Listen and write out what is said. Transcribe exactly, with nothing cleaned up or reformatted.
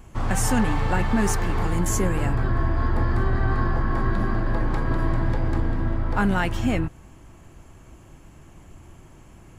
A Sunni, like most people in Syria. Unlike him,